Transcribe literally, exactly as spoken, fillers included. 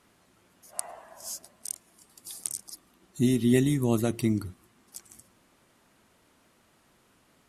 He really was a king.